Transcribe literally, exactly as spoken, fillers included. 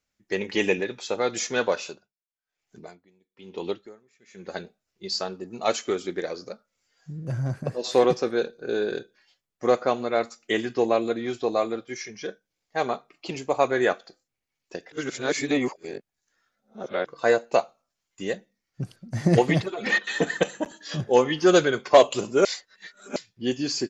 benim gelirlerim bu sefer düşmeye başladı. Ben günlük bin dolar görmüşüm şimdi, hani insan dediğin açgözlü biraz da. Daha sonra tabii e, bu rakamlar artık elli dolarları yüz dolarları düşünce hemen ikinci bir haber yaptım. Tekrar her şeyde yok. E, haber hayatta diye. O video da o video da benim patladı. yedi yüz